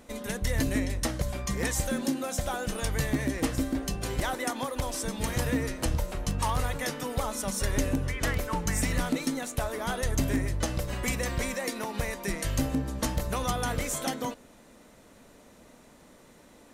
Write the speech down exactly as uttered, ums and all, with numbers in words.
entretiene. Este mundo está al revés, ya de amor no se muere. Ahora ¿qué tú vas a hacer? Si la niña está al garete, pide, pide y no mete, no da la lista con